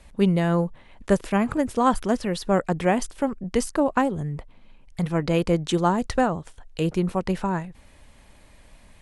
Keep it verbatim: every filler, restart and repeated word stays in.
We know that Franklin's last letters were addressed from Disko Island and were dated July twelfth, eighteen forty-five.